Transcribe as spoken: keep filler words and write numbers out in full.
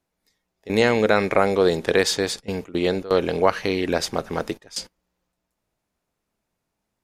Tenía un gran rango de intereses incluyendo el lenguaje y las matemáticas.